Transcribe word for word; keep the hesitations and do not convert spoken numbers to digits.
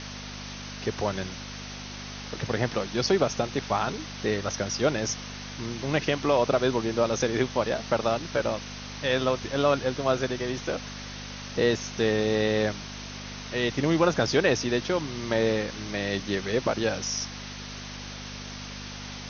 que ponen. Porque, por ejemplo, yo soy bastante fan de las canciones. Un ejemplo, otra vez volviendo a la serie de Euphoria, perdón, pero es la, es la última serie que he visto. Este eh, tiene muy buenas canciones y de hecho me, me llevé varias